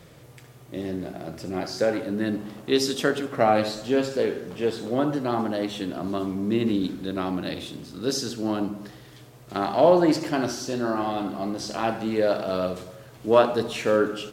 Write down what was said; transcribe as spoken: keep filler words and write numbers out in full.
in uh, tonight's study. And then it's the Church of Christ, just a, just one denomination among many denominations. This is one, uh, all these kind of center on, on this idea of what the church